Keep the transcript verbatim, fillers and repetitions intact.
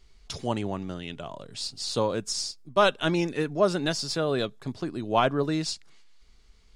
twenty-one million dollars. So it's, but I mean, it wasn't necessarily a completely wide release.